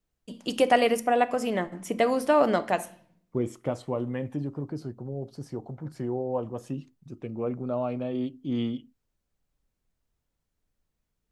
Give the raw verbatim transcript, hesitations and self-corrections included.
¿Y, y qué tal eres para la cocina? ¿Si te gusta o no, casi? Pues casualmente yo creo que soy como obsesivo compulsivo o algo así. Yo tengo alguna vaina ahí y